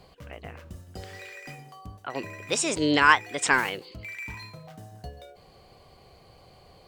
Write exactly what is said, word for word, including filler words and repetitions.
right now. Oh, this is not the time.